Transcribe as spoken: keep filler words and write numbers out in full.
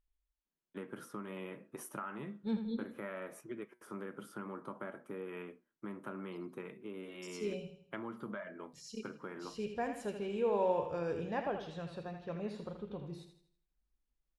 le persone estranee, Mhm. perché si vede che sono delle persone molto aperte mentalmente e Sì, è molto bello per sì, quello. sì, pensa che io eh, in Nepal ci sono stata anch'io, ma io soprattutto ho vissuto